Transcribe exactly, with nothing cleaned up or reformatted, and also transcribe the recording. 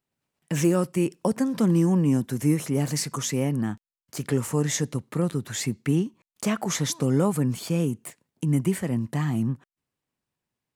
Διότι όταν τον Ιούνιο του δύο χιλιάδες είκοσι ένα κυκλοφόρησε το πρώτο του σι πι και άκουσες το Love and Hate in a Different Time,